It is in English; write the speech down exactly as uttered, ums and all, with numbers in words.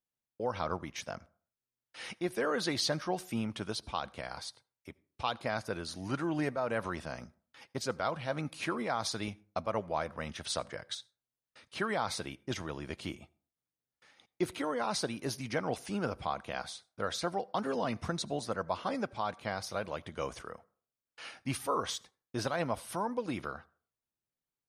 or how to reach them. If there is a central theme to this podcast, a podcast that is literally about everything, it's about having curiosity about a wide range of subjects. Curiosity is really the key. If curiosity is the general theme of the podcast, there are several underlying principles that are behind the podcast that I'd like to go through. The first is that I am a firm believer